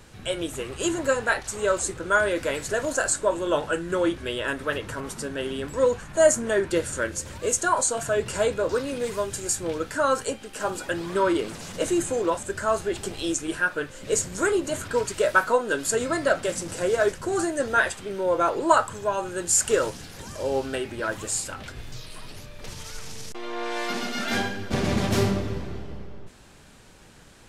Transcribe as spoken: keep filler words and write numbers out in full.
anything. Even going back to the old Super Mario games, levels that scroll along annoyed me, and when it comes to Melee and Brawl, there's no difference. It starts off okay, but when you move on to the smaller cars, it becomes annoying. If you fall off the cars, which can easily happen, it's really difficult to get back on them, so you end up getting K O'd, causing the match to be more about luck rather than skill. Or maybe I just suck.